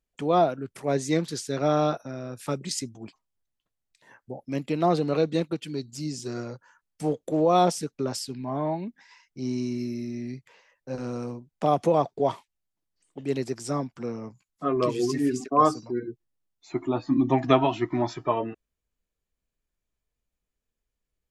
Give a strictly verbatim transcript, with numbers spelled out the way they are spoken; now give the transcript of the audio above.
toi, le troisième, ce sera euh, Fabrice Eboué. Bon, maintenant, j'aimerais bien que tu me dises euh, pourquoi ce classement et euh, par rapport à quoi, ou bien des exemples euh, Alors, qui justifient oui, ce moi, classement. Ce classement. Donc, d'abord, je vais commencer par